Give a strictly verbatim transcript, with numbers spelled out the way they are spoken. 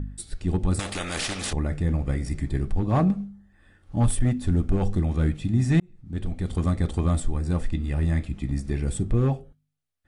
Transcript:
qui représente la machine sur laquelle on va exécuter le programme. Ensuite, le port que l'on va utiliser. Mettons quatre-vingts quatre-vingts sous réserve qu'il n'y ait rien qui utilise déjà ce port.